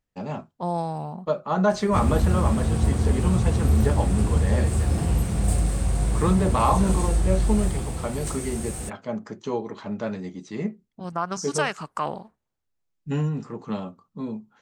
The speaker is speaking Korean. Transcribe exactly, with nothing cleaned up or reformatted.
잖아. 어, 그러니까 아, 나 지금 안 마시려면 안 마실 수 있어. 이러면 사실 문제가 없는 거래. 이제는. 그런데 마음은 그런데 손을 계속 가면 그게 이제 약간 그쪽으로 간다는 얘기지. 어, 나는 후자에 그래서 가까워. 음, 그렇구나. 음.